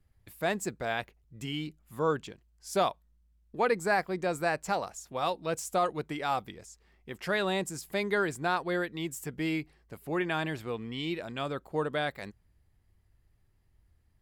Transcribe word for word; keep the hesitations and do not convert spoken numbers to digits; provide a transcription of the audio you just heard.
Defensive back, divergent. So, what exactly does that tell us? Well, let's start with the obvious. If Trey Lance's finger is not where it needs to be, the 49ers will need another quarterback, and